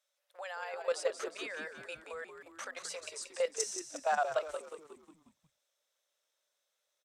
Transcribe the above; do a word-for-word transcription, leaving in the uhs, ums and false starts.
when I was at Premiere, we were producing these bits about like, like